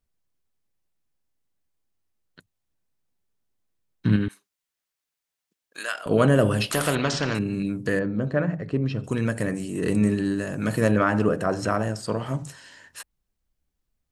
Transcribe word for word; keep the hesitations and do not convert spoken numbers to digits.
مم. لا، وانا لو هشتغل مثلا بمكنه اكيد مش هتكون المكنه دي، لان المكنه اللي معايا دلوقتي عزيزه عليا الصراحه.